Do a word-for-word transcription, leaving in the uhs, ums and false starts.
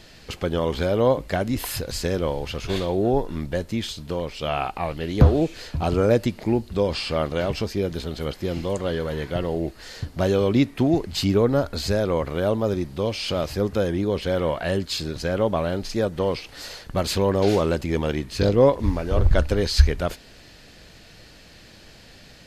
Espanyol zero, Cádiz zero, Osasuna u, Betis dos, Almería u, Athletic Club dos, Real Sociedad de San Sebastián dos, Rayo Vallecano u, Valladolid u, Girona zero, Real Madrid dos, Celta de Vigo zero, Elche zero, València dos, Barcelona u, Atlètic de Madrid zero, Mallorca tres, Getafe